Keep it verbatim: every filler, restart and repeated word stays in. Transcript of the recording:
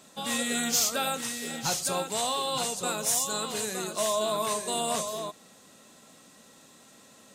بیشتر حتی وابستم ای آقا.